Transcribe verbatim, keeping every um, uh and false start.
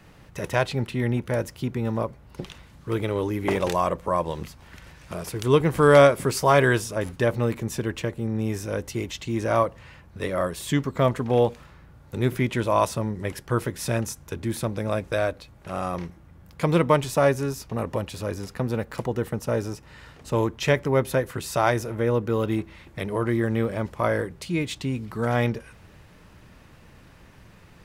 attaching them to your knee pads, keeping them up, really going to alleviate a lot of problems. Uh, so if you're looking for uh, for sliders, I definitely consider checking these uh, T H Ts out. They are super comfortable. The new feature is awesome. Makes perfect sense to do something like that. Um, comes in a bunch of sizes. Well, not a bunch of sizes. Comes in a couple different sizes. So check the website for size availability and order your new Empire T H T Grind